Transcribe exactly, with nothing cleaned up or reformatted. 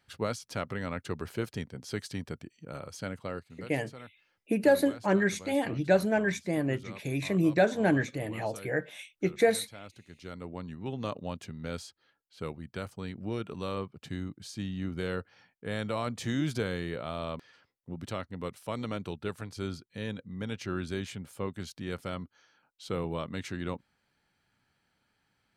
West. It's happening on October fifteenth and sixteenth at the uh, Santa Clara Convention Again. Center. He doesn't understand. He doesn't understand education. He doesn't understand healthcare. It's just fantastic agenda, one you will not want to miss. So we definitely would love to see you there. And on Tuesday, um, we'll be talking about fundamental differences in miniaturization focused D F M. So uh, make sure you don't